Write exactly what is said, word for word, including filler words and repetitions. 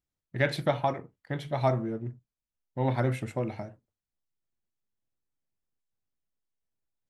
ما كانش فيها حرب، ما كانش فيها حرب يا ابني. هو ما حاربش، مش هو اللي حارب.